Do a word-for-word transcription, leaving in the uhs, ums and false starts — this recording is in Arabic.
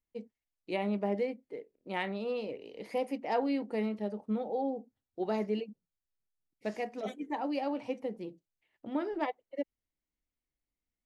يعني بهدلت، يعني ايه، خافت قوي وكانت هتخنقه وبهدلت. فكانت لطيفة قوي اول حتة دي. المهم بعد كده